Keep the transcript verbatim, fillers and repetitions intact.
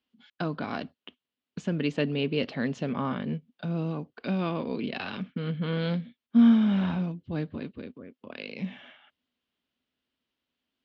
Oh god. Somebody said maybe it turns him on. Oh, g oh, yeah, mhm. Oh, boy, boy, boy, boy, boy.